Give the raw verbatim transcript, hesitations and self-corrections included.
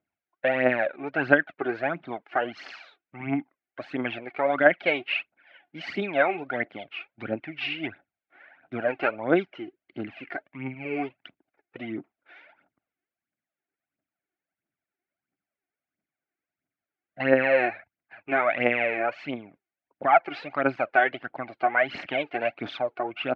É, no deserto, por exemplo, faz. hum, Você imagina que é um lugar quente. E sim, é um lugar quente durante o dia. Durante a noite, ele fica muito frio. É, não, é assim, quatro, cinco horas da tarde, que é quando tá mais quente, né? Que o sol tá o dia